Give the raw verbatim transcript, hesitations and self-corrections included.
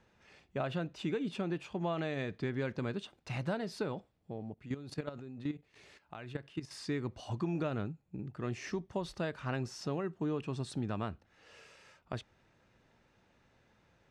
이 아샨티가 이천 년대 초반에 데뷔할 때만 해도 참 대단했어요. 어, 뭐 비욘세라든지 알리샤 키스의 그 버금가는 그런 슈퍼스타의 가능성을 보여줬었습니다만